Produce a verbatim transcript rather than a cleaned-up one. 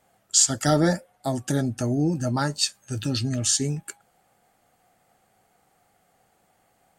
S'acaba el trenta-u de maig de dos mil cinc.